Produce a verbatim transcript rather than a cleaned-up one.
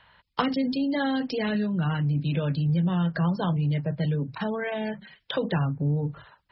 အာဂျင်တီးနားတရားရုံးကနေပြီးတော့ဒီမြန်မာခေါင်းဆောင်တွေနဲ့ပတ်သက်လို့ဖမ်းဝရမ်းထုတ်တာကို